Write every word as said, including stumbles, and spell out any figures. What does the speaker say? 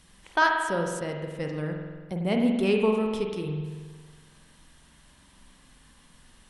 "Thought so," said the fiddler, and then he gave over kicking.